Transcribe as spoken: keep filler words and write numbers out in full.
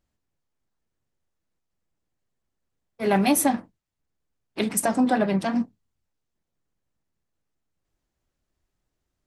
De la mesa, el que está junto a la ventana.